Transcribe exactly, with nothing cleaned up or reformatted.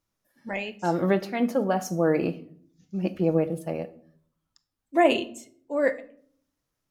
Right. Um, a return to less worry might be a way to say it. Right. Or